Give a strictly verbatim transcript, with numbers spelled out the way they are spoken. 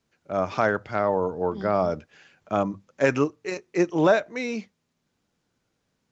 uh, higher power or mm-hmm. God. Um, it, it, it let me